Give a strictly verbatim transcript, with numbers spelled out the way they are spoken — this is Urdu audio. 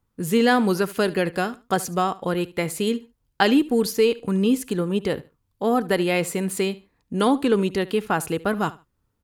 ضلع مظفر گڑھ کا قصبہ اور ایک تحصیل علی پور سے انیس کلومیٹر اور دریائے سندھ سے نو کلومیٹر کے فاصلے پر واقع